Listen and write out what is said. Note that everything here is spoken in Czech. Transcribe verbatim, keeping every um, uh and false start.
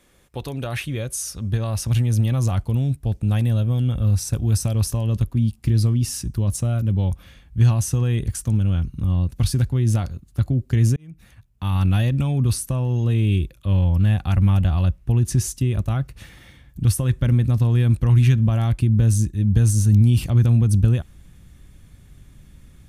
Potom další věc byla samozřejmě změna zákonů. Pod nine eleven se U S A dostala do takové krizové situace, nebo vyhlásili, jak se to jmenuje, prostě takový, takovou krizi a najednou dostali, o, ne armáda, ale policisti a tak, dostali permit na to lidem prohlížet baráky bez, bez nich, aby tam vůbec byli.